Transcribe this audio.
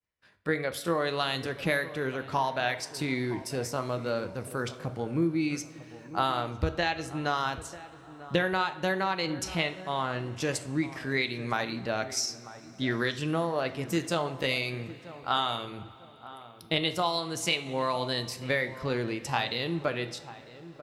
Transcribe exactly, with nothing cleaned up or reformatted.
bring up storylines or characters or callbacks to to some of the the first couple of movies, um, but that is not they're not they're not intent on just recreating Mighty Ducks, the original. Like, it's its own thing, um, and it's all in the same world, and it's very clearly tied in, but it's